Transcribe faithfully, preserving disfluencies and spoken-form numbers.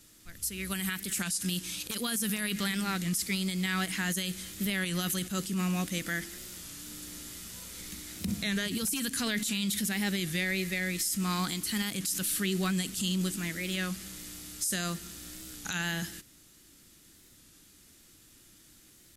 So you're going to have to trust me. It was a very bland login screen, and now it has a very lovely Pokemon wallpaper. And uh, you'll see the color change because I have a very, very small antenna. It's the free one that came with my radio. So, uh...